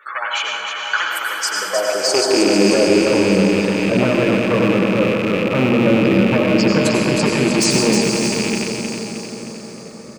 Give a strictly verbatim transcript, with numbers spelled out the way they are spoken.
Crashing confidence in the banking system. Another problem of unrelenting violence across the particular